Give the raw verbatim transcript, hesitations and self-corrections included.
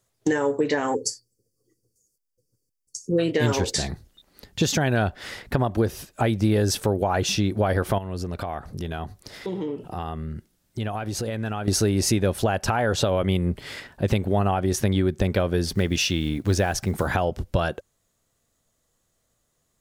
No, we don't. We don't. Interesting. Just trying to come up with ideas for why she, why her phone was in the car, you know? Mm-hmm. Um, you know, obviously, and then obviously you see the flat tire. So, I mean, I think one obvious thing you would think of is maybe she was asking for help, but